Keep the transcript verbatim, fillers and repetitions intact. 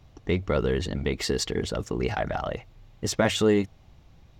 big brothers and big sisters of the Lehigh Valley, especially